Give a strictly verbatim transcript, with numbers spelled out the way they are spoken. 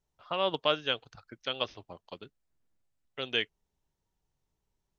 하나도 빠지지 않고 다 극장 가서 봤거든. 그런데